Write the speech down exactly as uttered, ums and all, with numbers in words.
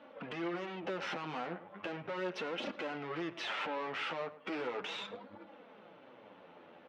During the summer, temperatures can reach for short periods.